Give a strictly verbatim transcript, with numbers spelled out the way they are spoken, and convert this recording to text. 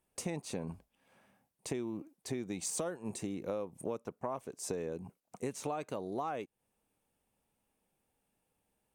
tension to to the certainty of what the prophet said. It's like a light